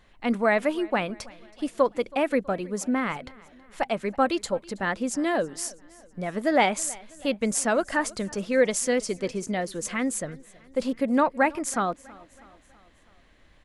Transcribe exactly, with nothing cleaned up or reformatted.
And wherever he went, he thought that everybody was mad, for everybody talked about his nose. Nevertheless, he had been so accustomed to hear it asserted that his nose was handsome, that he could not reconcile